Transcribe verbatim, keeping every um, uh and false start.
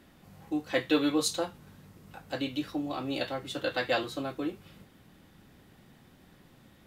সুখাদ্য ব্যৱস্থা আদি দিশসমূহ আমি এটাৰ পিছত এটাকে আলোচনা কৰিম।